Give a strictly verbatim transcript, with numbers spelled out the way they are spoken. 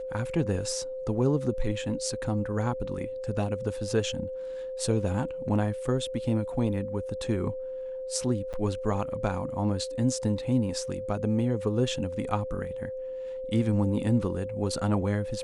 After this, the will of the patient succumbed rapidly to that of the physician, so that, when I first became acquainted with the two, sleep was brought about almost instantaneously by the mere volition of the operator, even when the invalid was unaware of his